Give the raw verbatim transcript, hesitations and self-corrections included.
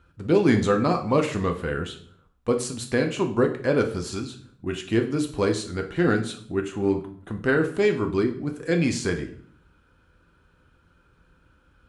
The buildings are not mushroom affairs, but substantial brick edifices which give this place an appearance which will compare favorably with any city.